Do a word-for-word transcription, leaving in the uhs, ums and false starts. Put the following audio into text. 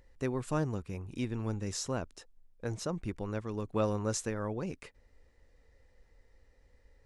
They were fine-looking even when they slept, and some people never look well unless they are awake.